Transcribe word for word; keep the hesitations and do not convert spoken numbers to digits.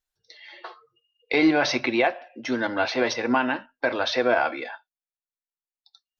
Ell va ser criat, junt amb la seva germana, per la seva àvia.